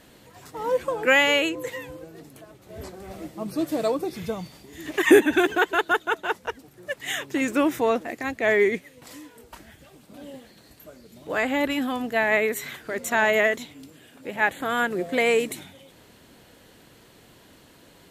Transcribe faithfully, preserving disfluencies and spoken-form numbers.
Great. I'm so tired. I wanted to jump. Please don't fall. I can't carry you. We're heading home, guys. We're tired. We had fun. We played.